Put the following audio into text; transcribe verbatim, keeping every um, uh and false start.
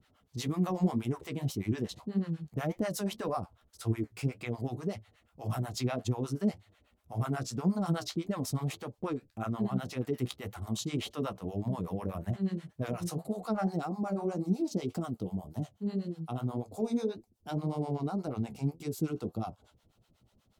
自分が思う魅力的な人いるでしょ。うん、大体そういう人はそういう経験豊富でお話が上手で、お話どんな話聞いてもその人っぽいあのお話が出てきて楽しい人だと思うよ俺はね。うん、だからそこからねあんまり俺は逃げちゃいかんと思うね。うん、あのこういうあのなんだろうね研究するとか